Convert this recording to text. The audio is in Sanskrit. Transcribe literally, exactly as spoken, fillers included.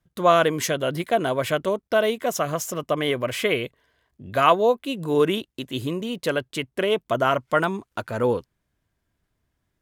चत्वारिंशदधिकनवशतोत्तरैकसहस्रतमे वर्षे गावों की गोरी इति हिन्दीचलच्चित्रे पदार्पणम् अकरोत्।